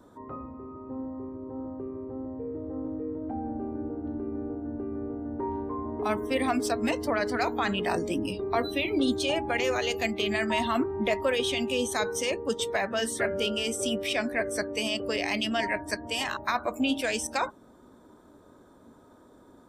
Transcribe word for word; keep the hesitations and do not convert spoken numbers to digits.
और फिर हम सब में थोड़ा थोड़ा पानी डाल देंगे और फिर नीचे बड़े वाले कंटेनर में हम डेकोरेशन के हिसाब से कुछ पेबल्स रख देंगे, सीप शंख रख सकते हैं, कोई एनिमल रख सकते हैं, आप अपनी चॉइस का।